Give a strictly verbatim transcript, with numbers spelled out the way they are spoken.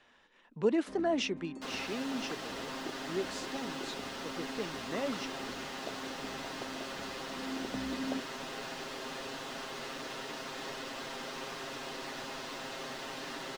But if the measure be changeable, the extent of the thing measured